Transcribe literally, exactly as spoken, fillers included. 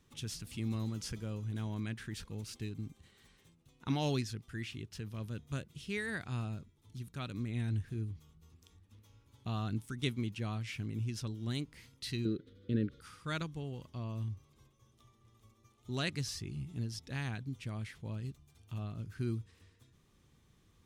just a few moments ago, an elementary school student. I'm always appreciative of it. But here uh, you've got a man who, uh, and forgive me, Josh, I mean, he's a link to an incredible uh, legacy in his dad, Josh White, uh, who